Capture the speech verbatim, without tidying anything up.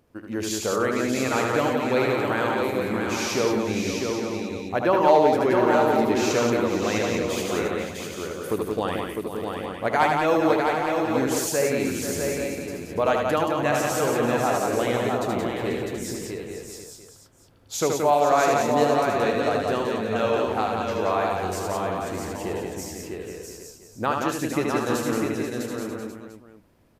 you're stirring in me, and I don't wait around for you to show me. I don't always wait around for you to show me the landing strip for the plane. Like, I know what you're saying, but I don't necessarily know how to land it to your kids. So, Father, I admit today that I don't know how to drive this home to your kids. Not just the kids in this room,